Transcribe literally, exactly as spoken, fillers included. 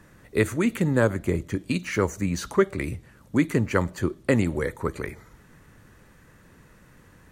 If we can navigate to each of these quickly, we can jump to anywhere quickly.